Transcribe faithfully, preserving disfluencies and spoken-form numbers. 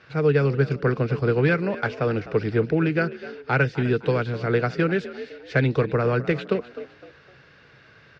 Ha pasado ya dos veces por el Consejo de Gobierno, ha estado en exposición pública, ha recibido todas esas alegaciones, se han incorporado al texto